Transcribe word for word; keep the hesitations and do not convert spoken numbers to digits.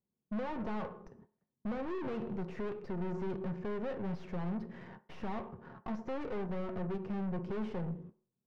No doubt. Many make the trip to visit a favorite restaurant, shop, or stay over a weekend vacation.